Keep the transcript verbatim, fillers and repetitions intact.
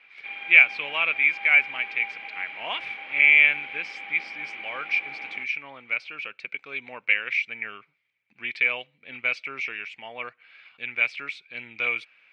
Yeah, so a lot of these guys might take some time off, and this these these large institutional investors are typically more bearish than your retail investors or your smaller investors, and those